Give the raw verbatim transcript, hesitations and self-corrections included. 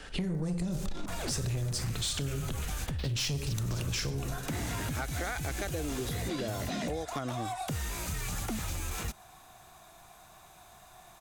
"Here, wake up," said Hanson, disturbed, and shaking her by the shoulder. Accra Academy School, all